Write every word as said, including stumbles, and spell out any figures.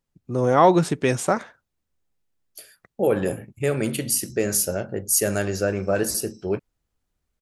Não é algo a se pensar? Olha, realmente é de se pensar, é de se analisar em vários setores.